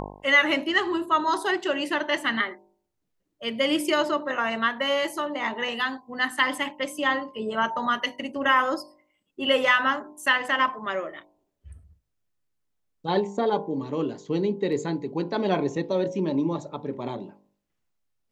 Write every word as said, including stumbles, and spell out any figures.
En Argentina es muy famoso el chorizo artesanal. Es delicioso, pero además de eso le agregan una salsa especial que lleva tomates triturados y le llaman salsa a la pomarola. Salsa a la pomarola, suena interesante. Cuéntame la receta a ver si me animo a, a prepararla.